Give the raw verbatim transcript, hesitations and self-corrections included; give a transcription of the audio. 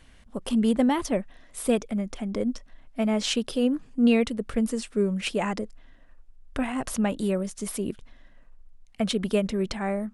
"What can be the matter?" said an attendant, and as she came near to the prince's room, she added, "Perhaps my ear was deceived," and she began to retire.